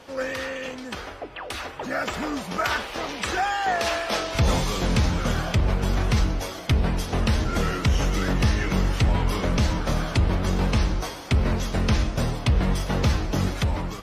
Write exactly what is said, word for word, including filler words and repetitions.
Guess who's back from jail?